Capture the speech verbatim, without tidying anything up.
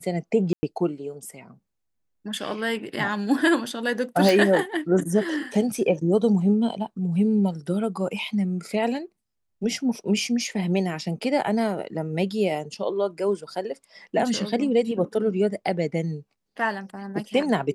سنة تجري كل يوم ساعة. ما شاء الله يا يا عمو. ما شاء الله يا دكتور. ايوه بالظبط. فانتي الرياضة مهمة، لا مهمة لدرجة احنا فعلا مش مف... مش مش فاهمينها. عشان كده انا لما اجي ان شاء الله اتجوز واخلف، لا ان مش شاء هخلي الله ولادي يبطلوا رياضة ابدا. فعلا فعلا معاكي حق. بتمنع